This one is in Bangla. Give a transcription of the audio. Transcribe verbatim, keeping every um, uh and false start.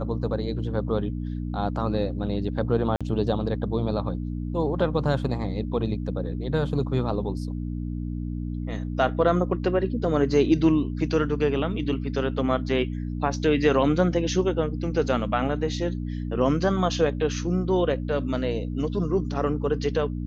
বলতে পারি একুশে ফেব্রুয়ারি। আহ তাহলে মানে এই যে ফেব্রুয়ারি মাস জুড়ে যে আমাদের একটা বই মেলা হয়, তো ওটার কথা আসলে হ্যাঁ এরপরে লিখতে পারে। এটা আসলে খুবই ভালো বলছো। হ্যাঁ, তারপরে আমরা করতে পারি কি, তোমার এই যে ঈদুল ফিতরে ঢুকে গেলাম। ঈদুল ফিতরে তোমার যে ফার্স্টে ওই যে রমজান থেকে শুরু করে, কারণ তুমি তো জানো বাংলাদেশের রমজান মাসেও একটা সুন্দর একটা মানে নতুন রূপ ধারণ করে, যেটা